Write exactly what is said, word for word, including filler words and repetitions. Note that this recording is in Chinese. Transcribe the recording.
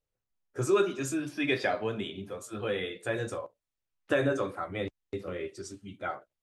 可是问题就是是一个小婚礼，你总是会在那种在那种场面里会就是遇到。